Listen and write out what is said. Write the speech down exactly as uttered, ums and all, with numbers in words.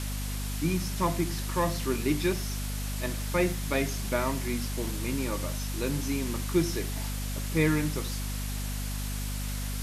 These topics cross religious and faith-based boundaries for many of us. Lindsay McCusick, a parent of